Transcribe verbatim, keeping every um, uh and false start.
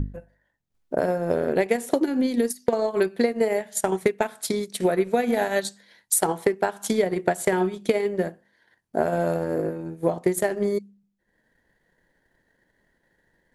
euh, la gastronomie, le sport, le plein air, ça en fait partie. Tu vois, les voyages, ça en fait partie. Aller passer un week-end, euh, voir des amis.